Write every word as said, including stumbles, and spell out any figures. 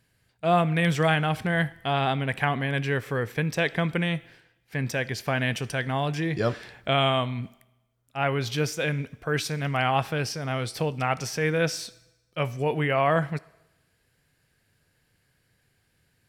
Um, name's Ryan Uffner. Uh, I'm an account manager for a fintech company. Fintech is financial technology. Yep. Um, I was just in person in my office and I was told not to say this of what we are.